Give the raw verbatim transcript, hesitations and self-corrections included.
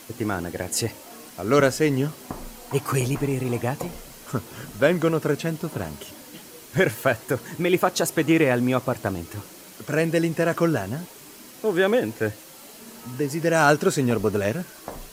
Settimana, grazie. Allora segno? E quei libri rilegati? Vengono trecento franchi. Perfetto, me li faccia spedire al mio appartamento. Prende l'intera collana? Ovviamente. Desidera altro, signor Baudelaire?